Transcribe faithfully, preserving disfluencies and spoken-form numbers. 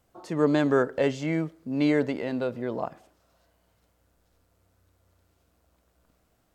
to remember as you near the end of your life?